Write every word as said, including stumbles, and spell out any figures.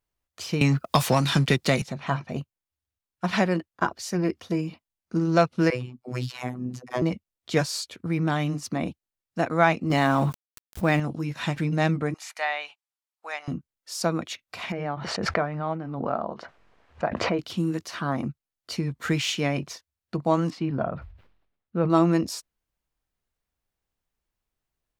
two of one hundred Days of Happy. I've had an absolutely lovely weekend, and it just reminds me that right now, when we've had Remembrance Day, when so much chaos is going on in the world, that taking the time to appreciate the ones you love, the moments